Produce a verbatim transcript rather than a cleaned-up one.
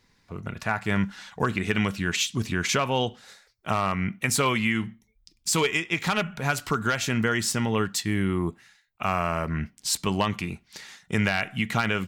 and attack him, or you could hit him with your with your shovel. Um, and so you, so it, it kind of has progression very similar to um, Spelunky, in that you kind of